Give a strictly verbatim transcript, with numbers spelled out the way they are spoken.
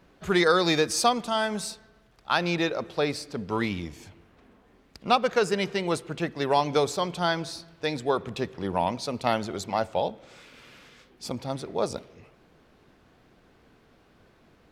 pretty early that sometimes I needed a place to breathe. Not because anything was particularly wrong, though sometimes things were particularly wrong. Sometimes it was my fault. Sometimes it wasn't.